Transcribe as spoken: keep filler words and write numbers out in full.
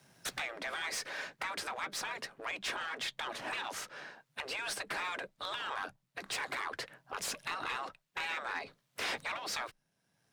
Spam device, go to the website recharge dot health and use the code LLAMA at checkout. That's L L A M A. You'll also